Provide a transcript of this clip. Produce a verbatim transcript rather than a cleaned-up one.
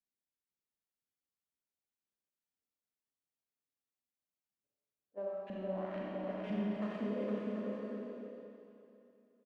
طب آه،